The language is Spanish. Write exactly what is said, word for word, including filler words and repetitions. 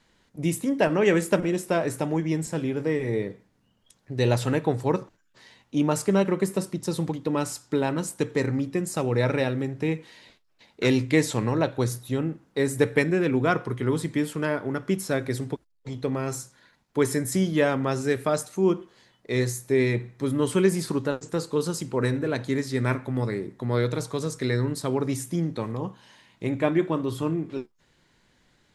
distinta, ¿no? Y a veces también está, está muy bien salir de, de la zona de confort. Y más que nada, creo que estas pizzas un poquito más planas te permiten saborear realmente el queso, ¿no? La cuestión es, depende del lugar, porque luego si pides una, una pizza que es un poquito más, pues sencilla, más de fast food, este, pues no sueles disfrutar estas cosas y por ende la quieres llenar como de, como de otras cosas que le den un sabor distinto, ¿no? En cambio, cuando son